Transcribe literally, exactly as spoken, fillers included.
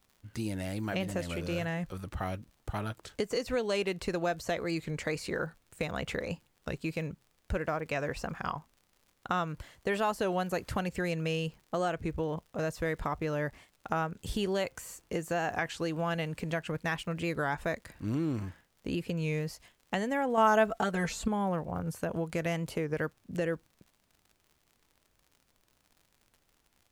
D N A might Ancestry be the name of the, D N A of the prod, product. It's it's related to the website where you can trace your family tree. Like you can put it all together somehow. Um, there's also ones like twenty-three and me. A lot of people, oh, that's very popular. Um, Helix is uh, actually one in conjunction with National Geographic mm. that you can use. And then there are a lot of other smaller ones that we'll get into that are that are